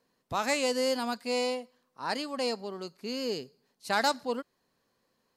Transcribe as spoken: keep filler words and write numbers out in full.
பகை எது நமக்கு? அறிவுடைய பொருளுக்கு சடப்பொருள்